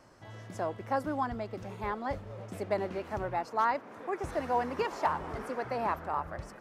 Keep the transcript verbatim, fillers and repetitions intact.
So because we want to make it to Hamlet to see Benedict Cumberbatch live, we're just going to go in the gift shop and see what they have to offer.